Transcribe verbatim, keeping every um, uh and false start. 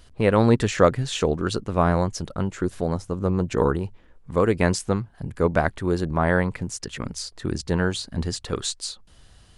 He had only to shrug his shoulders at the violence and untruthfulness of the majority, vote against them, and go back to his admiring constituents, to his dinners and his toasts.